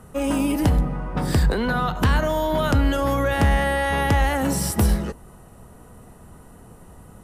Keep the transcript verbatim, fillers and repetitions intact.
No, I don't want no rest.